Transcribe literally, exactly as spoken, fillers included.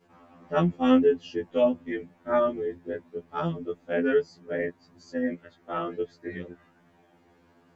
Dumbfounded, she told him calmly that a pound of feathers weighed the same as a pound of steel.